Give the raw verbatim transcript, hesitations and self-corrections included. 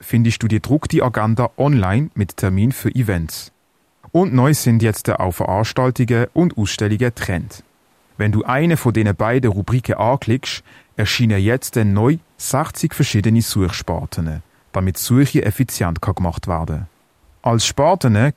findest du die gedruckte Agenda online mit Termin für Events. Und neu sind jetzt auch Veranstaltungen und Ausstellungen Trend. Wenn du eine von diesen beiden Rubriken anklickst, erscheinen jetzt dann neu sechzig verschiedene Suchsparten, damit die Suche effizient gemacht werden kann. Als Sparten